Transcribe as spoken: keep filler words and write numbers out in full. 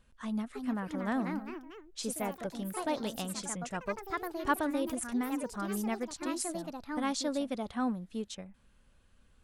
I never come out alone, she said, looking slightly anxious and troubled. Papa laid his commands upon me never to do so, but I shall leave it at home in future.